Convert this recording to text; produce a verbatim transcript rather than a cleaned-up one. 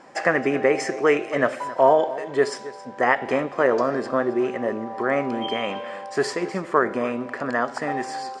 It's going to be basically in a all just that gameplay alone is going to be in a brand new game. So stay tuned for a game coming out soon. It's